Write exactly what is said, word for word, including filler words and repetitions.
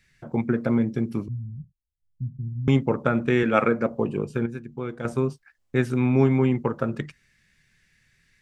completamente en tus... Muy importante la red de apoyos. En ese tipo de casos es muy, muy importante que